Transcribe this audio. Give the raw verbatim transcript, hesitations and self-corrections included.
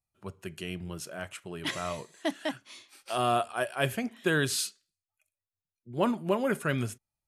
what the game was actually about. uh, I, I think there's one one way to frame this